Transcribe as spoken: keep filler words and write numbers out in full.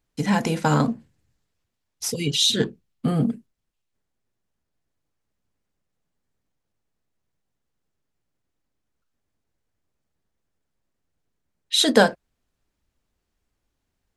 其他地方，所以是，嗯，是的，